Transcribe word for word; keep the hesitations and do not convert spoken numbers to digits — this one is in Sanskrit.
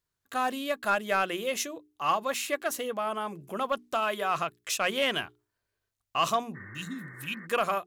सर्वकारीयकार्यालयेषु आवश्यकसेवानां गुणवत्तायाः क्षयेन अहं विव्विग्रः।